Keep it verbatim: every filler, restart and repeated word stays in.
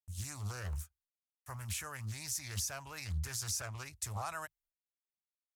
you live. From ensuring easy assembly and disassembly to honoring